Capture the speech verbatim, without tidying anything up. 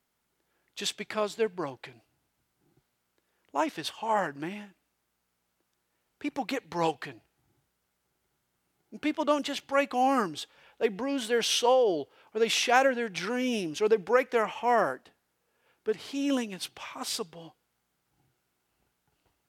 just because they're broken. Life is hard, man. People get broken. And people don't just break arms. They bruise their soul, or they shatter their dreams, or they break their heart. But healing is possible.